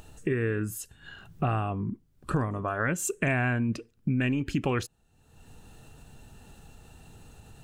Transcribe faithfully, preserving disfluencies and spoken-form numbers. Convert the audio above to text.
is um, coronavirus, and many people are